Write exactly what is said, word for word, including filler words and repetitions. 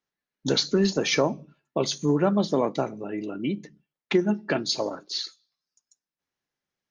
Després d'això, els programes de la tarda i la nit queden cancel·lats.